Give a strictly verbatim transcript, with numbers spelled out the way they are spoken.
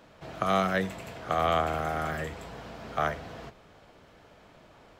Hi. Hi. Hi.